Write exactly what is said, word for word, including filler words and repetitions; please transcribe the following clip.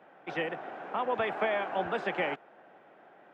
How will they fare on this occasion?